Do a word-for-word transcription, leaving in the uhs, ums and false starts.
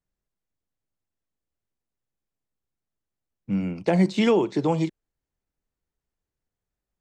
嗯，但是鸡肉这东西。